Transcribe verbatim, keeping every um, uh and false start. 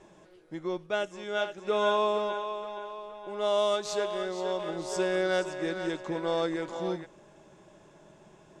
میگو بعضی وقتا اون عاشق ما محسن از گریه کنای خوب